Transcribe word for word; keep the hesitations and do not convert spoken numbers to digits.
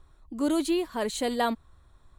गुरुजी हर्षलला